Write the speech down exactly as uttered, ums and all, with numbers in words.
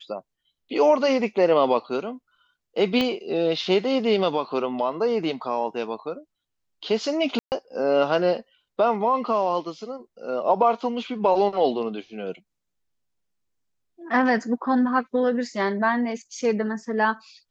yapmışlar. Bir orada yediklerime bakıyorum. E bir e, şeyde yediğime bakıyorum. Van'da yediğim kahvaltıya bakıyorum. Kesinlikle e, hani ben Van kahvaltısının e, abartılmış bir balon olduğunu düşünüyorum. Evet, bu konuda haklı olabilirsin. Yani ben de Eskişehir'de mesela